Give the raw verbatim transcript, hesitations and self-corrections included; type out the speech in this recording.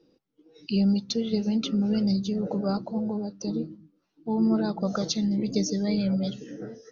Iyo miturire benshi mu benegihugu ba Congo batari abo muri ako gace ntibigeze bayemera